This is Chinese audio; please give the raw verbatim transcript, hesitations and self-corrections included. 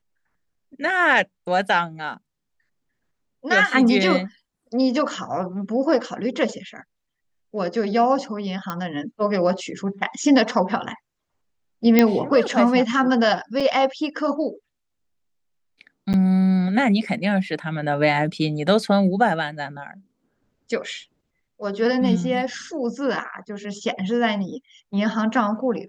那多脏啊！有细那你就菌。你就考不会考虑这些事儿，我就要求银行的人都给我取出崭新的钞票来，因为我十会成为万块钱，他们的 V I P 客户。嗯，那你肯定是他们的 V I P，你都存五百万在那儿。就是，我觉得那些嗯数字啊，就是显示在你银行账户里